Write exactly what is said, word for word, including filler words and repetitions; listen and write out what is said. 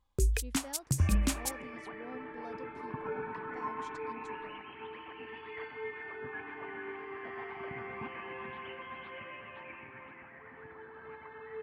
She felt as if all these warm-blooded people had bounced into her.